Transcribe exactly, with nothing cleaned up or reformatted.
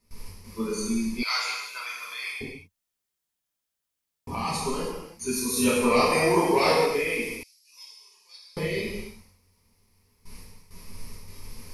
Por assim, tem a Argentina também. Churrasco, né? Não sei se você já foi lá, tem o Uruguai também.